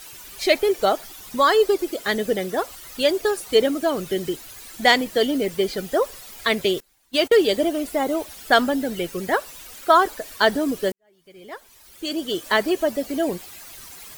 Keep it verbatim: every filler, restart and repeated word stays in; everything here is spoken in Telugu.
షటిల్ కాక్ వాయుగతికి అనుగుణంగా ఎంతో స్థిరముగా ఉంటుంది. దాని తొలి నిర్దేశంతో అంటే ఎటు ఎగరవేశారో సంబంధం లేకుండా కార్క్ అధోముఖంగా ఎగిరేలా తిరిగి అదే పద్ధతిలో ఉంటుంది.